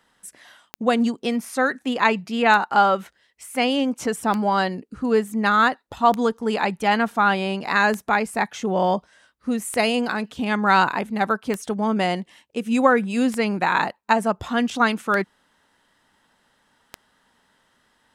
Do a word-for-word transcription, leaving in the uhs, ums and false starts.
When you insert the idea of saying to someone who is not publicly identifying as bisexual, who's saying on camera, I've never kissed a woman, if you are using that as a punchline for a